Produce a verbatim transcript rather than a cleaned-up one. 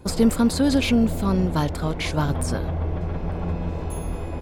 Aus dem Französischen von Waltraud Schwarze.